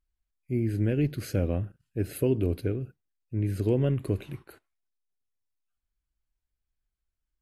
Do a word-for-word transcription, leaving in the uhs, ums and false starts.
He is married to Sarah, has four daughters, and is Roman Catholic.